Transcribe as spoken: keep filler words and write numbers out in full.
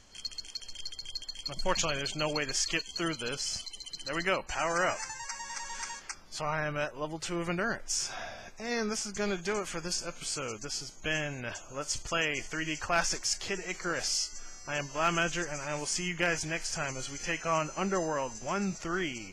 Unfortunately, there's no way to skip through this. There we go, power up. So I am at level two of endurance. And this is going to do it for this episode. This has been Let's Play three D Classics Kid Icarus. I am Blamedger, and I will see you guys next time as we take on Underworld one three.